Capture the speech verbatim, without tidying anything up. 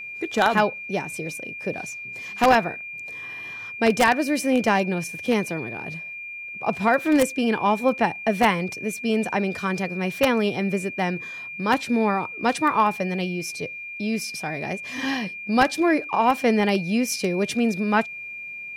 Good job. How, yeah, seriously, kudos. However, my dad was recently diagnosed with cancer. Oh my God. Apart from this being an awful event, this means I'm in contact with my family and visit them much more, much more often than I used to. Used, sorry guys, much more often than I used to, which means much.